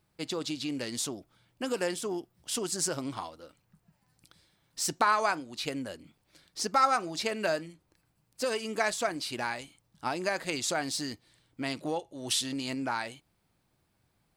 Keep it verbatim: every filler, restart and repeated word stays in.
救济金人数，那个人数数字是很好的，十八万五千人，十八万五千人，这个应该算起来啊，应该可以算是美国五十年来